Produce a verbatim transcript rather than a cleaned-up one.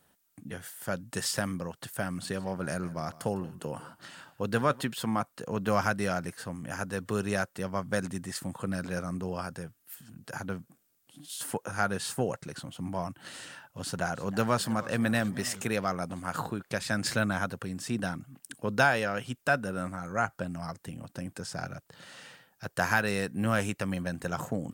jag är född december åttiofem, så jag var väl elva tolv då. Och det var typ som att, och då hade jag liksom, jag hade börjat, jag var väldigt dysfunktionell redan då, hade, hade, hade svårt liksom som barn och sådär. Och det var som att Eminem beskrev alla de här sjuka känslorna jag hade på insidan. Och där jag hittade den här rappen och allting och tänkte så här att, att det här är, nu har jag hittat min ventilation.